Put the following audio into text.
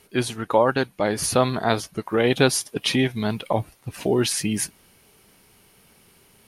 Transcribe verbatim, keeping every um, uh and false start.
is regarded by some as the greatest achievement of the four seasons.